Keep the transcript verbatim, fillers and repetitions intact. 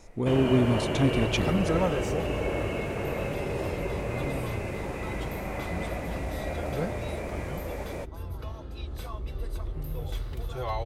Well, we must take our chance.